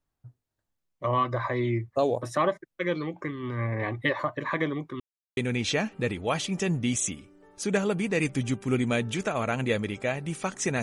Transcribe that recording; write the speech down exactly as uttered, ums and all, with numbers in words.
اه ده حقيقي. طبعا. بس عارف الحاجة اللي ممكن آه، يعني ايه الح- إيه الحاجة اللي ممكن. Indonesia dari Washington D C. Sudah lebih dari tujuh puluh lima juta orang di Amerika divaksinasi